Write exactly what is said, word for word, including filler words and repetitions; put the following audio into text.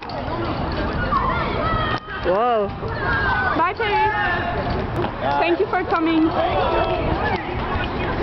Whoa. Bye, Terry. Thank you for coming.